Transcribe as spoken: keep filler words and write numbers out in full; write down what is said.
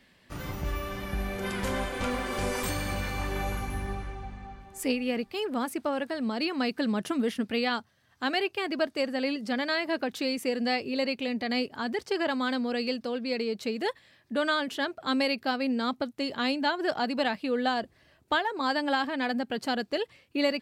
செய்தி அறிக்கை வாசிப்பவர்கள் மரியம் மைக்கேல் மற்றும் விஷ்ணுபிரியா. அமெரிக்க அதிபர் தேர்தலில் ஜனநாயக கட்சியை சேர்ந்த ஹிலரி கிளின்டனை அதிர்ச்சிகரமான முறையில் தோல்வியடையச் செய்து டொனால்டு டிரம்ப் அமெரிக்காவின் நாற்பத்தி ஐந்தாவது அதிபராகியுள்ளார். பல மாதங்களாக நடந்த பிரச்சாரத்தில் ஹிலரி